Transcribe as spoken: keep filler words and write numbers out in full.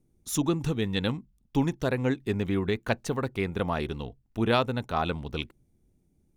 സുഗന്ധവ്യഞ്ജനം, തുണിത്തരങ്ങൾ എന്നിവയുടെ കച്ചവട കേന്ദ്രമായിരുന്നു പുരാതന കാലം മുതൽ